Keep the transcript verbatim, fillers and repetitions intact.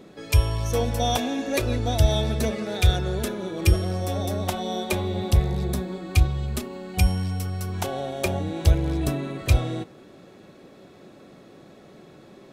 សូមបំភ្លេចបងចុងណានោះល្អ